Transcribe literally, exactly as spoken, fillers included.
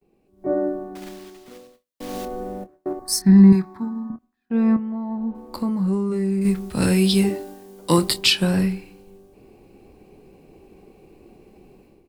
Сліпучим оком глипає от чай.